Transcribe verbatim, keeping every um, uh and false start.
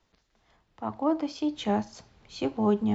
погода сейчас сегодня